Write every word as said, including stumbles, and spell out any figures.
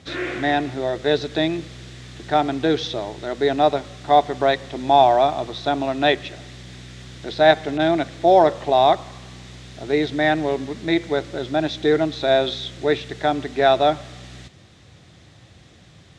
men who are visiting to come and do so. There will be another coffee break tomorrow of a similar nature. This afternoon at four o'clock, uh, these men will meet with as many students as wish to come together